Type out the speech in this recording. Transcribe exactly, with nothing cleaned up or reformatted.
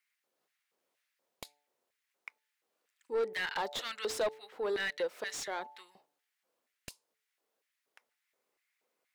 Woda atsyɔ̃ɖo seƒoƒo le ɖe fesreato.